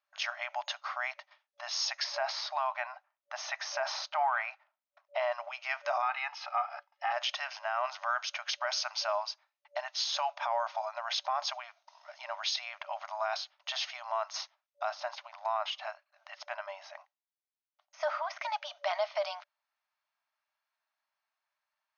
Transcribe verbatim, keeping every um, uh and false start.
that you're able to create this success slogan, the success story, and we give the audience uh, adjectives, nouns, verbs to express themselves, and it's so powerful. And the response that we've you know received over the last just few months uh, since we launched, it's been amazing. So who's going to be benefiting?